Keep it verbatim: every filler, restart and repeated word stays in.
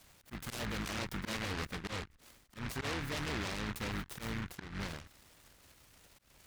He tied them all together with a rope, and drove them along till he came to a mill.